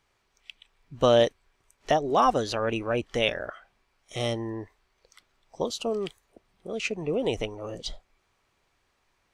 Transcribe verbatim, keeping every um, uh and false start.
But that lava's already right there, and glowstone really shouldn't do anything to it.